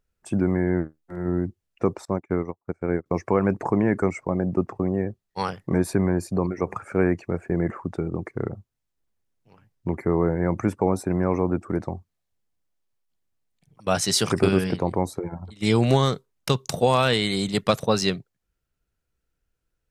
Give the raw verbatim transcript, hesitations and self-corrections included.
partie de mes euh, top cinq euh, genres préférés. Enfin, je pourrais le mettre premier comme je pourrais mettre d'autres premiers. Ouais, Mais c'est mais c'est dans mes genres préférés qui m'a fait aimer le foot. euh, Donc, euh, ouais. donc euh, ouais. Et en plus, pour moi, c'est le meilleur joueur de tous les temps. Bah, c'est Je sûr sais pas toi ce que que t'en penses. euh. il est au moins top trois et il est pas troisième.